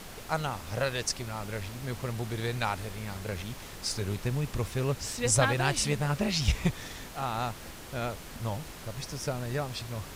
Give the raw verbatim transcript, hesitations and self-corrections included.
a na Hradeckém nádraží, mimochodem obě dvě nádherný nádraží, sledujte můj profil Zavináč Svět nádraží. A no, chápeš to, co já nedělám všechno.